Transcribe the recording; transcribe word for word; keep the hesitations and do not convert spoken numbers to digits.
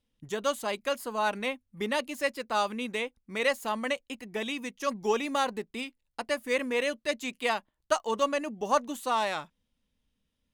ਜਦੋਂ ਸਾਈਕਲ ਸਵਾਰ ਨੇ ਬਿਨਾਂ ਕਿਸੇ ਚੇਤਾਵਨੀ ਦੇ ਮੇਰੇ ਸਾਹਮਣੇ ਇੱਕ ਗਲੀ ਵਿੱਚੋਂ ਗੋਲੀ ਮਾਰ ਦਿੱਤੀ ਅਤੇ ਫਿਰ ਮੇਰੇ ਉੱਤੇ ਚੀਕਿਆ ਤਾਂ ਉਦੋਂ ਮੈਨੂੰ ਬਹੁਤ ਗੁੱਸਾ ਆਇਆ।